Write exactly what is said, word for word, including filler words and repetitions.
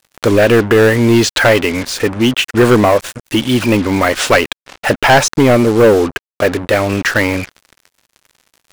The letter bearing these tidings had reached Rivermouth the evening of my flight, had passed me on the road by the down train.